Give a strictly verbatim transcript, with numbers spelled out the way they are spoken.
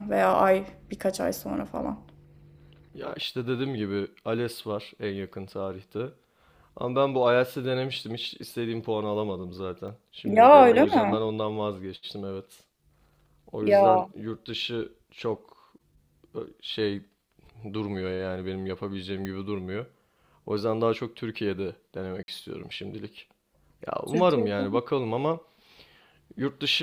veya ay, birkaç ay sonra falan. Ya işte dediğim gibi ALES var en yakın tarihte. Ama ben bu IELTS'i denemiştim. Hiç istediğim puanı alamadım zaten. Şimdiye Ya kadar. O öyle yüzden ben mi? ondan vazgeçtim, evet. O yüzden Ya yurt dışı çok e, şey durmuyor, yani benim yapabileceğim gibi durmuyor. O yüzden daha çok Türkiye'de denemek istiyorum şimdilik. Ya umarım, yani Türkiye'de. bakalım, ama yurt dışı